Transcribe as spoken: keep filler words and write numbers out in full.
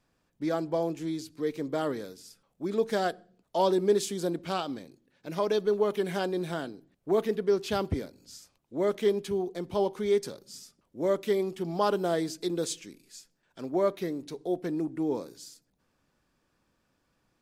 beyond boundaries, breaking barriers. We look at all the ministries and departments and how they've been working hand in hand, working to build champions, working to empower creators, working to modernize industries, and working to open new doors.